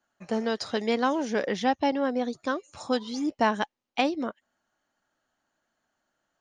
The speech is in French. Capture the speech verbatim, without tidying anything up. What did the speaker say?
D'un autre mélange japano-américain produit par Haim.